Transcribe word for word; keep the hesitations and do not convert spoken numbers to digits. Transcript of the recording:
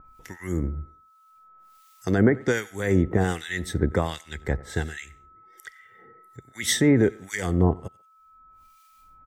broom, and they make their way down into the Garden of Gethsemane. We see that we are not